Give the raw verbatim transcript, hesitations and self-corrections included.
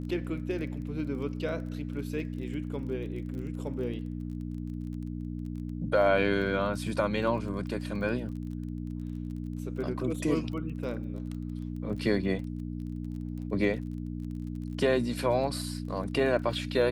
Quel cocktail est composé de vodka, triple sec et jus de cranberry, et jus de cranberry? Bah, euh, hein, c'est juste un mélange de vodka cranberry. Hein. Ça s'appelle un le cocktail. Cosmopolitan. Ok, ok. Ok. Quelle est la différence, non, quelle est la particularité